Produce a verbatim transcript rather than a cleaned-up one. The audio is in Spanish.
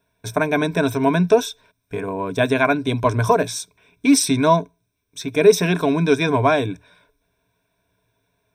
Es francamente en estos momentos, pero ya llegarán tiempos mejores. Y si no, si queréis seguir con Windows diez Mobile,